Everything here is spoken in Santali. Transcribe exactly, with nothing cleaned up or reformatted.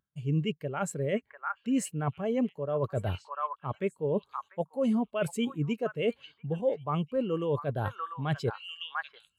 ᱦᱤᱱᱫᱤ ᱠᱞᱟᱥ ᱨᱮ ᱛᱤᱥ ᱱᱟᱯᱟᱭᱮᱢ ᱠᱚᱨᱟᱣ ᱟᱠᱟᱫᱟ? ᱟᱯᱮ ᱠᱚ ᱚᱠᱚᱭ ᱦᱚᱸ ᱯᱟᱹᱨᱥᱤ ᱤᱫᱤ ᱠᱟᱛᱮ ᱵᱚᱦᱚᱜ ᱵᱟᱝᱯᱮ ᱞᱚᱞᱚ ᱟᱠᱟᱫᱟ᱾ ᱢᱟᱪᱮᱫ